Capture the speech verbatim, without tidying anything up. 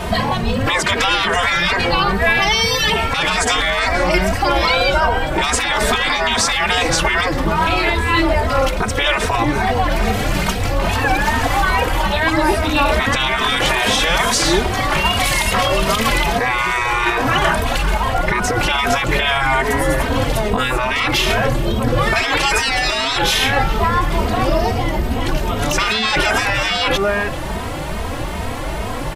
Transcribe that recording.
Please goodbye, everyone. How you guys doing? It's cold. You guys having fun in Yosemite swimming? That's beautiful. Got down shoes. Uh, got some kids up here on the beach. Are you kids on the beach? Some of you kids on the beach.